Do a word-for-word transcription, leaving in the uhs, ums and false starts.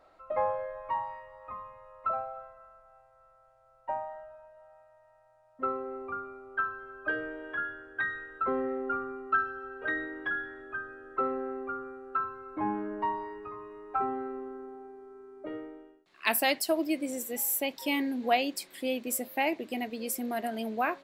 As I told you, this is the second way to create this effect. We're going to be using modeling W A P.